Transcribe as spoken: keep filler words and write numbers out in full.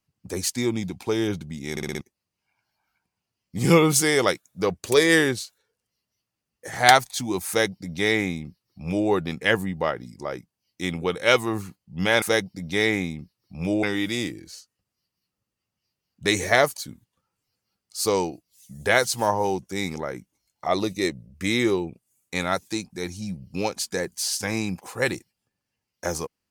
they still need the players to be in it. You know what I'm saying? Like, the players have to affect the game more than everybody. Like, in whatever manner affect the game more than it is. They have to. So that's my whole thing. Like, I look at Bill and I think that he wants that same credit as a